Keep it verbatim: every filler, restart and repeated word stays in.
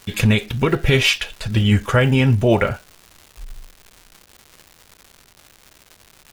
connect Budapest to the Ukrainian border.